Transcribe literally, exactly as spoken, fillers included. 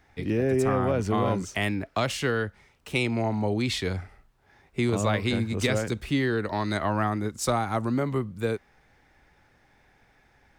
yeah, at the time. Yeah, it was, it um, was. And Usher came on Moesha. He was oh, like, okay. he That's guest right. appeared on the, around it. So I, I remember that